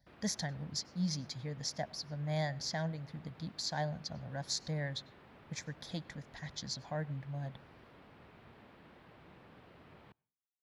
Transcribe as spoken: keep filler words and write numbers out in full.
This time it was easy to hear the steps of a man sounding through the deep silence on the rough stairs, which were caked with patches of hardened mud.